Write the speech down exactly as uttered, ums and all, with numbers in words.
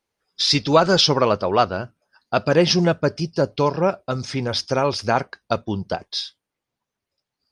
Situada sobre la teulada, apareix una petita torre amb finestrals d'arc apuntats.